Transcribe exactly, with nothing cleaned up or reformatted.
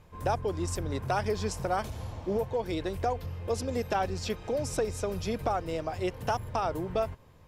da Polícia Militar registrar o ocorrido. Então, os militares de Conceição de Ipanema e Taparuba